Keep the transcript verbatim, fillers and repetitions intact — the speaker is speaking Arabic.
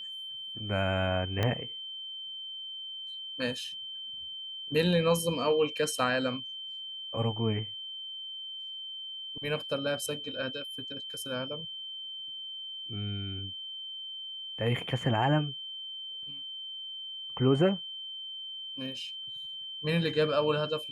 ده النهائي. ماشي. مين اللي نظم أول كأس عالم؟ أوروجواي. مين أكتر لاعب سجل أهداف في تاريخ كأس العالم؟ مم. تاريخ كأس العالم. مم. كلوزا. ماشي. مين اللي جاب أول هدف